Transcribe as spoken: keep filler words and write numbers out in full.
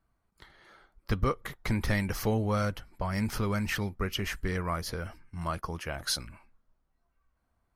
The book contained a foreword by influential British beer writer Michael Jackson.